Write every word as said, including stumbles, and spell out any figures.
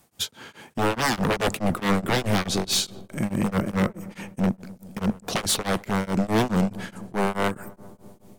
You know, again, or they can be growing greenhouses in, in, a, in, a, in, a, in a place like uh, New England, where